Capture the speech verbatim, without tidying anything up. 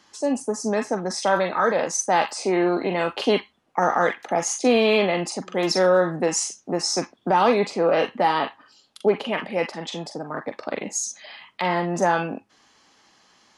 since this myth of the starving artist, that to, you know, keep our art pristine and to preserve this this value to it, that we can't pay attention to the marketplace. And um,